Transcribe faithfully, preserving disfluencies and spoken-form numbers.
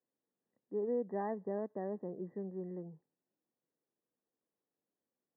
Gateway Drive, Gerald Terrace and Yishun Green LINK